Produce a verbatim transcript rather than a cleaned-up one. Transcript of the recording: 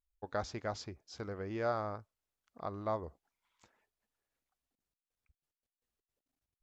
o casi casi, se le veía al lado.